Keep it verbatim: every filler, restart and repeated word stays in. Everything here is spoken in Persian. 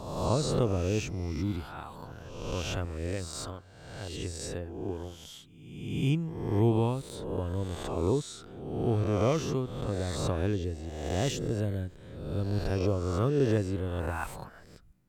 آس تا برایش موجودی با شمایل انسان از جنس برون. این ربات با نام تالوس عهده‌دار شد تا در ساحل جزیره گشت بزند و متجاوزان به جزیره را دفع کند.